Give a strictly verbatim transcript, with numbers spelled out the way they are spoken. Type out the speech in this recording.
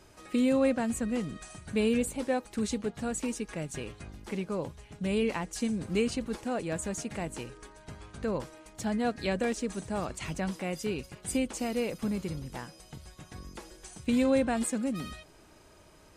브이오에이 방송은 매일 새벽 두 시부터 세 시까지, 그리고 매일 아침 네 시부터 여섯 시까지, 또 저녁 여덟 시부터 자정까지 세 차례 보내드립니다. 브이오에이 방송은